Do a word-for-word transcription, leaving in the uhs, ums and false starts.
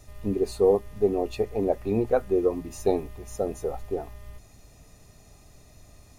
Ingresó de noche en la clínica de Don Vicente, San Sebastián.